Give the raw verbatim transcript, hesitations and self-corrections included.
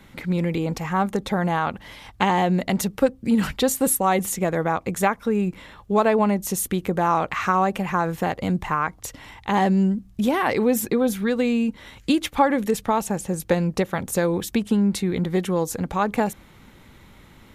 community and to have the turnout um, and to put, you know, just the slides together about exactly what I wanted to speak about, how I could have that impact. Um, yeah, it was it was really, each part of this process has been different. So speaking to individuals in a podcast